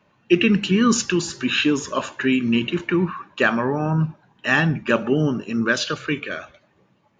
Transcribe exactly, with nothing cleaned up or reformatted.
It includes two species of tree native to Cameroon and Gabon in West Africa.